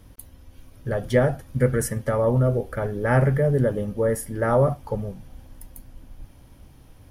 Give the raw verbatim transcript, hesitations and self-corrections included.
La yat representaba una vocal larga de la lengua eslava común.